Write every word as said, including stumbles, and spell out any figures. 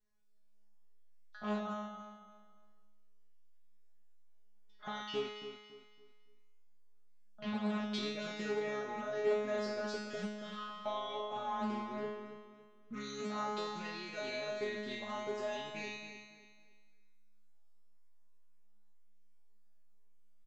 हाँ ठीक ठीक ठीक ठीक हाँ ठीक है, फिर हो गया अपना, ये अपना ऐसा कर सकते हैं। हाँ बिल्कुल बिल्कुल। हम्म, हाँ तो अपना ये कर लेना फिर कि वहां पे जाएंगे।